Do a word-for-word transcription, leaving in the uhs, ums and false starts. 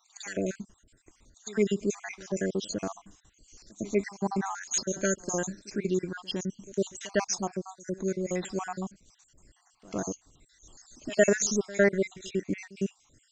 three D footage, so I figured why not look at the three D version. The desktop is also Blu-ray as well. But yeah, this is a very, very cute movie.